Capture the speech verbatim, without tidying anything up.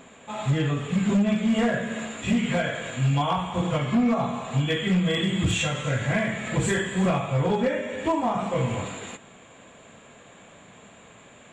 ये गलती तूने की है, ठीक है माफ तो कर दूंगा, लेकिन मेरी कुछ शर्त है, उसे पूरा करोगे तो माफ करूंगा।